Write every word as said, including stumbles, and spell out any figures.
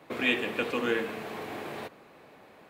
мероприятия, которые